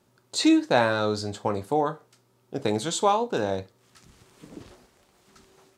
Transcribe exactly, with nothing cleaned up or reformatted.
two thousand twenty-four, and things are swell today.